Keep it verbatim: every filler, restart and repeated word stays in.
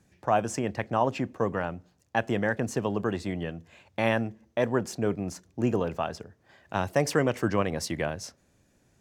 Privacy and Technology Program at the American Civil Liberties Union, and Edward Snowden's legal advisor. Uh, thanks very much for joining us, you guys.